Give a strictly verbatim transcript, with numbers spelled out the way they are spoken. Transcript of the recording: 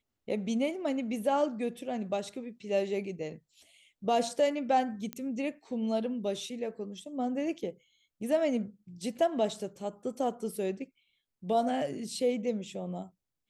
Ya binelim hani bizi al götür hani başka bir plaja gidelim. Başta hani ben gittim direkt kumların başıyla konuştum. Bana dedi ki Gizem hani cidden başta tatlı tatlı söyledik. Bana şey demiş ona.